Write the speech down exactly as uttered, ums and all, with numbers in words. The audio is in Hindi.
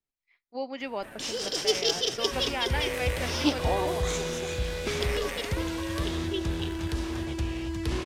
वो मुझे बहुत पसंद लगता है यार, तो कभी आना, इनवाइट करती हूँ मैं तुमको।